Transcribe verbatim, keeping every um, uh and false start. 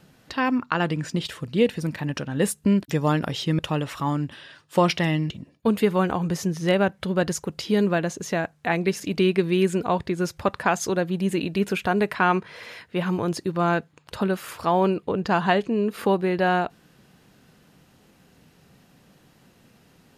haben, allerdings nicht fundiert. Wir sind keine Journalisten. Wir wollen euch hier mit tolle Frauen vorstellen. Und wir wollen auch ein bisschen selber drüber diskutieren, weil das ist ja eigentlich die Idee gewesen, auch dieses Podcasts oder wie diese Idee zustande kam. Wir haben uns über tolle Frauen unterhalten, Vorbilder.